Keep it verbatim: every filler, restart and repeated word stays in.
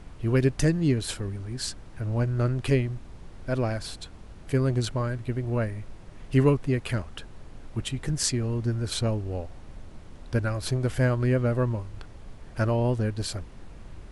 He waited ten years for release, and when none came, at last, feeling his mind giving way, he wrote the account, which he concealed in the cell wall, denouncing the family of Evrémonde and all their descendants.